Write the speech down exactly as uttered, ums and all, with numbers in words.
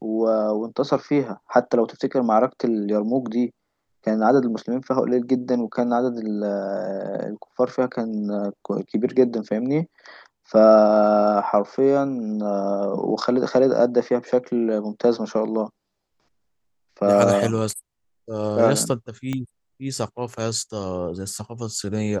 و... وانتصر فيها. حتى لو تفتكر معركة اليرموك دي، كان عدد المسلمين فيها قليل جدا، وكان عدد ال- الكفار فيها كان كبير جدا، فاهمني؟ فحرفيا آه، وخالد خالد أدى فيها بشكل ممتاز ما شاء الله. دي حاجة ففعلا. حلوة يا اسطى. آه، يا اسطى انت في في ثقافة يا اسطى زي الثقافة الصينية